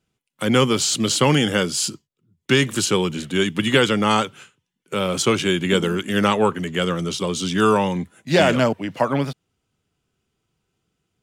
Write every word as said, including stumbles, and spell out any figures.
I know the Smithsonian has big facilities, but you guys are not uh, associated together. You're not working together on this. This is your own. Yeah, deal. No, we partner with